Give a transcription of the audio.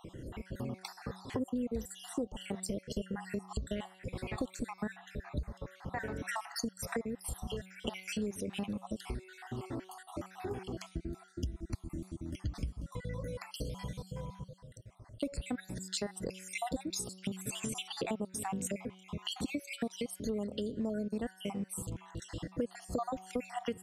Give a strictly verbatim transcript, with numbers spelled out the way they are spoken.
eight millimeter lens with full